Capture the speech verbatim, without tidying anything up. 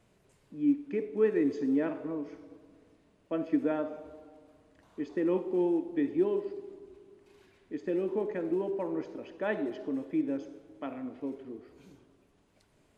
¿Y qué puede enseñarnos, Juan Ciudad, este loco de Dios, este loco que anduvo por nuestras calles conocidas para nosotros?